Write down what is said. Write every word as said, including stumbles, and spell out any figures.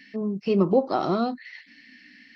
Ừm, khi mà book ở